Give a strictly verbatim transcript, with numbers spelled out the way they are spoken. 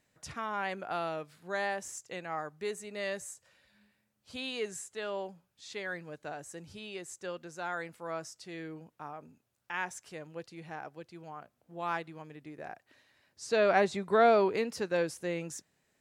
time of rest in our busyness, he is still sharing with us, and he is still desiring for us to um, ask him, what do you have? What do you want? Why do you want me to do that? So as you grow into those things,